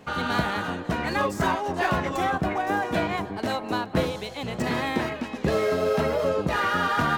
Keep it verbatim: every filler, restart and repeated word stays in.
And I'm so proud to tell the world, yeah, I love my baby anytime.